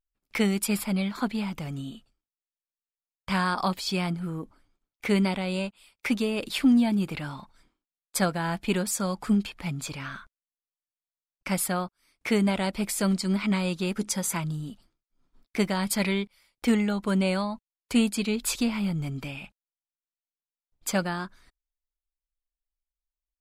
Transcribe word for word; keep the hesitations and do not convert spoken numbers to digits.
그 재산을 허비하더니 다 없이 한 후 그 나라에 크게 흉년이 들어 저가 비로소 궁핍한지라. 가서 그 나라 백성 중 하나에게 붙여 사니 그가 저를 들로 보내어 돼지를 치게 하였는데 저가